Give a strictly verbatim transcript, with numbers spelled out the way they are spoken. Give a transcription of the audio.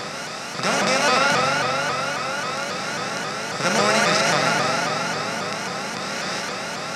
Don't give up. The morning is coming.